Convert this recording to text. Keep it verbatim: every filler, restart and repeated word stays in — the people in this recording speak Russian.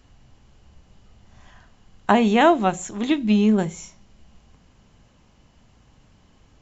а я в вас влюбилась